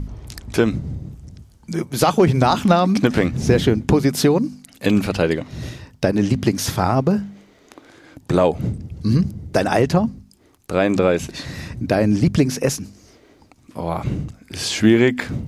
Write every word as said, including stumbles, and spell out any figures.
Tim. Sag ruhig einen Nachnamen. Knipping. Sehr schön. Position? Innenverteidiger. Deine Lieblingsfarbe? Blau. Mhm. Dein Alter? dreiunddreißig. Dein Lieblingsessen? Oh, ist schwierig.